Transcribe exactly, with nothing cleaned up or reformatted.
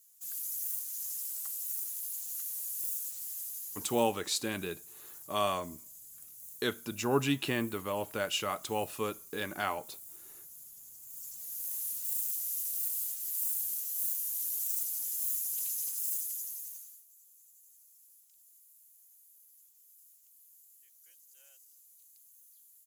twelve extended. Um, if the Georgie can develop that shot twelve foot and out,